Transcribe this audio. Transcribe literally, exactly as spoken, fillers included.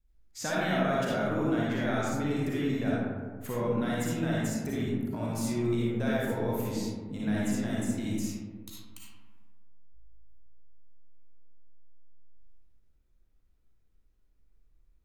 Sani Abacha rule Nigeria as military leader from nineteen ninety-three until he died for office in nineteen ninety-eight.